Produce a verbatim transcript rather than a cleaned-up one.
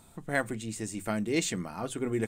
Preparing for G C S E Foundation Maths, we're going to be